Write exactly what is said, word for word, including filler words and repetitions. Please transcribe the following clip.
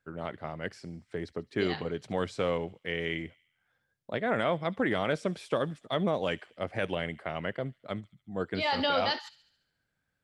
or not comics and Facebook too, yeah. but it's more so a, like, I don't know. I'm pretty honest. I'm start. I'm not like a headlining comic. I'm I'm working. Yeah, no, out. that's